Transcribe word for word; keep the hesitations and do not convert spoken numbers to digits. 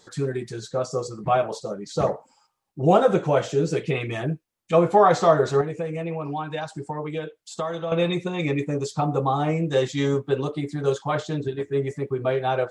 opportunity to discuss those in the Bible study. So one of the questions that came in, oh, before I start, is there anything anyone wanted to ask before we get started on anything? Anything that's come to mind as you've been looking through those questions? Anything you think we might not have